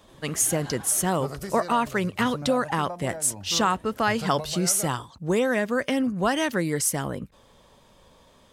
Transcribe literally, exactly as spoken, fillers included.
scented soap, or offering outdoor outfits, Shopify helps you sell. Wherever and whatever you're selling,